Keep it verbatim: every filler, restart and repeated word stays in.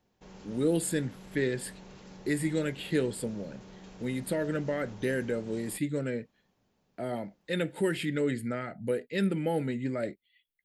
Wilson Fisk, is he going to kill someone? When you're talking about Daredevil, is he going to, um, and of course, you know, he's not, but in the moment, you're like,